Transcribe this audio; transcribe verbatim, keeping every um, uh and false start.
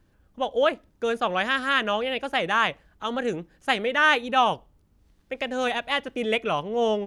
เขาบอกโอ๊ยเกินสองร้อยห้าสิบห้าน้องยังไงก็ใส่ได้เอามาถึงใส่ไม่ได้อีดอกเป็นกระเทยแอปแอดจะตีนเล็กหรองง